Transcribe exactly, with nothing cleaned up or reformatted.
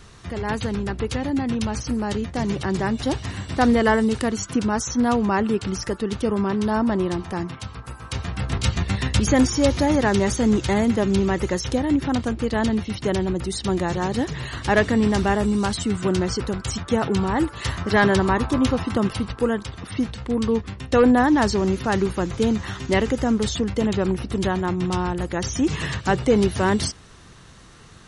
Kalaza ny nampiakarana ny Masin'i Maria tany an-danitra tamin'ny alalan'ny Ekaristia Masina omaly Eglise Katolika Romanina maneran-tany. Isan'ny sehatra iara-miasa ny Inde amin'ny Madagasikara ny fanatanterahana ny fifidianana madio sy mangarara araka ny nambaran'ny maso ivoan'ny miasa eto amintsika omaly raha nanamarika ny fafito amby fitopolo taona nahazoan'ny fahaleovantena miaraka tamin'ireo solotena avy amin'ny fitondrana malagasy teny Ivandry.